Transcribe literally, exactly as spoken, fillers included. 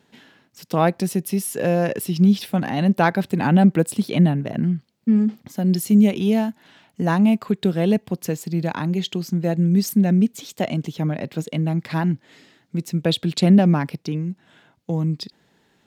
so traurig das jetzt ist, äh, sich nicht von einem Tag auf den anderen plötzlich ändern werden. Mhm. Sondern das sind ja eher lange kulturelle Prozesse, die da angestoßen werden müssen, damit sich da endlich einmal etwas ändern kann. Wie zum Beispiel Gender Marketing und